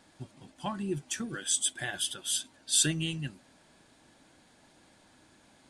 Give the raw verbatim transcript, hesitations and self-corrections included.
A party of tourists passed us, singing and